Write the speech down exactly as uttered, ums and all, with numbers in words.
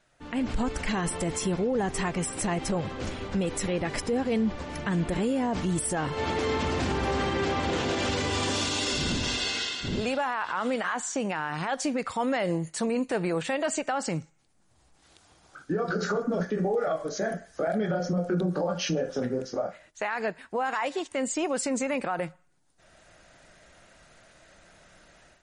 Ein Podcast der Tiroler Tageszeitung mit Redakteurin Andrea Wieser. Lieber Herr Armin Assinger, herzlich willkommen zum Interview. Schön, dass Sie da sind. Ja, grüß Gott nach Tirol auch. Sehr freue mich, dass wir ein bisschen Tortschnetzern jetzt war. Sehr gut. Wo erreiche ich denn Sie? Wo sind Sie denn gerade?